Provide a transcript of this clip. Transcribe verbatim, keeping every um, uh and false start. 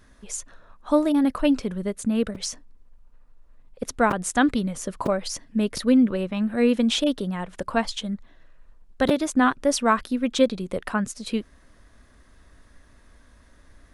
wholly unacquainted with its neighbors. Its broad stumpiness, of course, makes wind-waving or even shaking out of the question, but it is not this rocky rigidity that constitutes